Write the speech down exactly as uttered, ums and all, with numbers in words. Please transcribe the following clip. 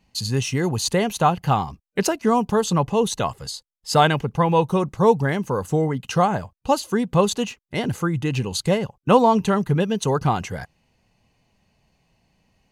this year with Stamps dot com. It's like your own personal post office. Sign up with promo code PROGRAM for a four-week trial, plus free postage and a free digital scale. No long-term commitments or contract.